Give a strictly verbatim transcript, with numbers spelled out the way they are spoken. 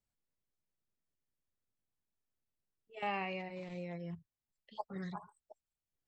Ya, ya, ya, ya, ya. Iya, menarik.